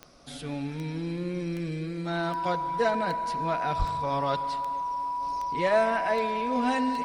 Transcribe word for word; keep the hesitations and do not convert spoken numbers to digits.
ما قدمت وأخرت. يا أيها